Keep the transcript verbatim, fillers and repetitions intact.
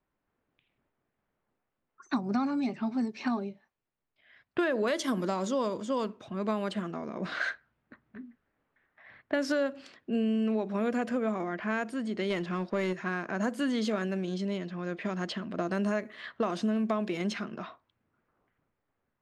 抢不到他们演唱会的票耶。对，我也抢不到，是我是我朋友帮我抢到的。但是，嗯，我朋友他特别好玩，他自己的演唱会，他啊他自己喜欢的明星的演唱会的票他抢不到，但他老是能帮别人抢到。